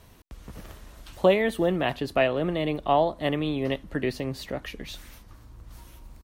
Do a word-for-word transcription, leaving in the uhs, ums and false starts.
Players win matches by eliminating all enemy unit-producing structures.